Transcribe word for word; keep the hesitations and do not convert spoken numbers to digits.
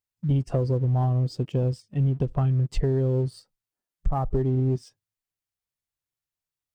details of the model, such as any defined materials, properties,